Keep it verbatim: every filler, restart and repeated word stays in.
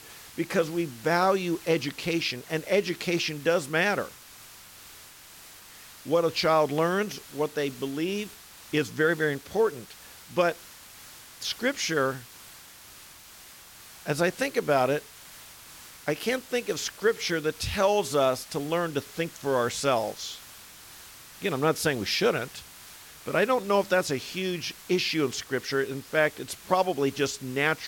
because we value education, and education does matter. What a child learns, what they believe, is very, very important. But Scripture, as I think about it, I can't think of Scripture that tells us to learn to think for ourselves. Again, I'm not saying we shouldn't, but I don't know if that's a huge issue in Scripture. In fact, it's probably just natural